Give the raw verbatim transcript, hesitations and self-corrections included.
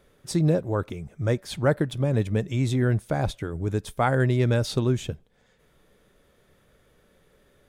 Networking makes records management easier and faster with its Fire and E M S solution.